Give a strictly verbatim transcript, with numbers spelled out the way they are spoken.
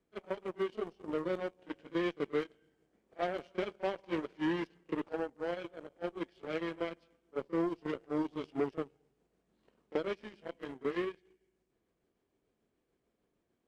other bishops in the run-up to today's debate, I have steadfastly refused to become embroiled in a public slanging match with those who oppose this motion. When issues have been raised,